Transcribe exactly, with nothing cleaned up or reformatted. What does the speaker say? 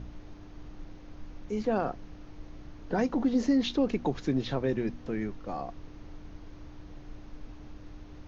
え、じゃあ、外国人選手とは結構普通に喋るというか、